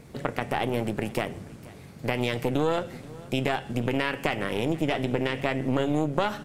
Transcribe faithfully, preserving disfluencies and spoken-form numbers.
perkataan yang diberikan. Dan yang kedua, tidak dibenarkan. Nah, ini tidak dibenarkan mengubah